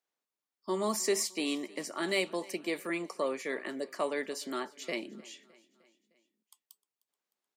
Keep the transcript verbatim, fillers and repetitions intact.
Homocysteine is unable to give ring closure and the color does not change.